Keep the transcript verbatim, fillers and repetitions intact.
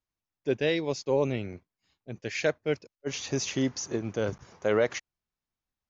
The day was dawning, and the shepherd urged his sheep in the direction